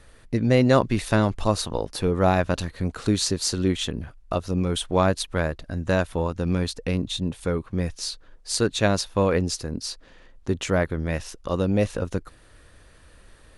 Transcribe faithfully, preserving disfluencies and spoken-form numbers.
It may not be found possible to arrive at a conclusive solution of the most widespread and therefore the most ancient folk myths, such as, for instance, the dragon myth or the myth of the